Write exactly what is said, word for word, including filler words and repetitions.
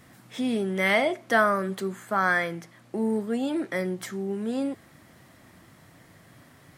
He knelt down to find Urim and Thummim.